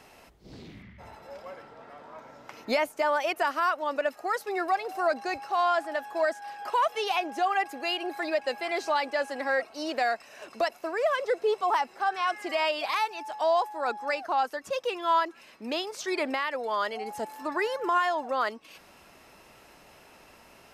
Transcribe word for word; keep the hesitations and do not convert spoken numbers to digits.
Yes, Stella, it's a hot one, but of course when you're running for a good cause, and of course coffee and donuts waiting for you at the finish line doesn't hurt either. But three hundred people have come out today, and it's all for a great cause. They're taking on Main Street in Matawan, and it's a three-mile run.